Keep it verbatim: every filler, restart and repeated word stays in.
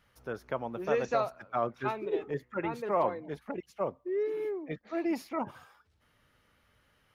come on the feather duster counters. It's pretty strong. Points. It's pretty strong. It's pretty strong.